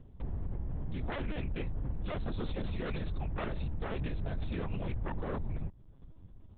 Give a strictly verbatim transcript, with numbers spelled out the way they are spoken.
Igualmente, las asociaciones con parasitoides acción muy poco documentado.